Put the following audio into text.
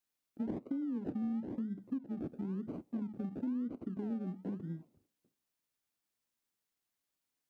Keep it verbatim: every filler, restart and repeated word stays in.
The story is maintained superscribed and continues today in English.